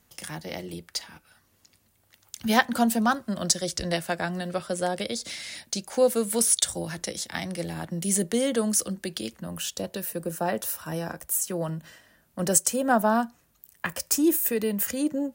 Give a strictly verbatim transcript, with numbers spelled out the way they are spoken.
gerade erlebt habe. Wir hatten Konfirmandenunterricht in der vergangenen Woche, sage ich. Die Kurve Wustrow hatte ich eingeladen, diese Bildungs- und Begegnungsstätte für gewaltfreie Aktion. Und das Thema war aktiv für den Frieden